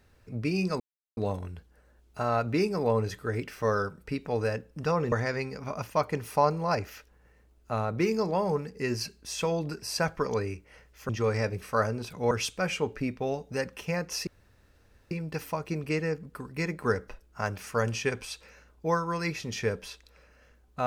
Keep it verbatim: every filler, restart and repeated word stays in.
Being alone. Uh, being alone is great for people that don't enjoy having a, a fucking fun life. Uh, being alone is sold separately for enjoy having friends or special people that can't seem to fucking get a get a grip on friendships or relationships.